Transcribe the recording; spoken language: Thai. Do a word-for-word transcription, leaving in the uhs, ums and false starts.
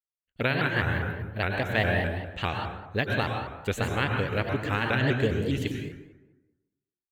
ร้านอาหารร้านกาแฟผับและคลับจะสามารถเปิดรับลูกค้าได้ไม่เกินยี่สิบ